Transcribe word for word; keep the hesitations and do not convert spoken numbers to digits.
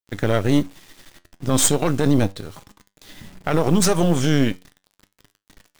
Galari dans ce rôle d'animateur. Alors nous avons vu